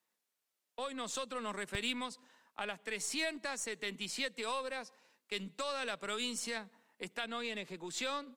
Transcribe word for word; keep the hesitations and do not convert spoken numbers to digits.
Hoy nosotros nos referimos a las trescientas setenta y siete obras que en toda la provincia están hoy en ejecución